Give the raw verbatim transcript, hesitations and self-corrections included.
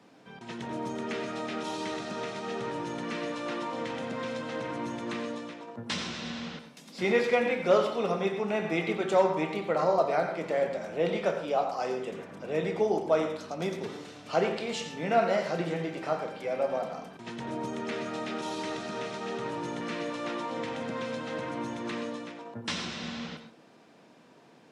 Senior secondary girls school Hamirpur ने बेटी बचाओ बेटी पढ़ाओ अभियान के तहत रैली का किया आयोजन। रैली को उपायुक्त हमीरपुर हरिकेश मीणा ने हरी झंडी दिखाकर किया रवाना।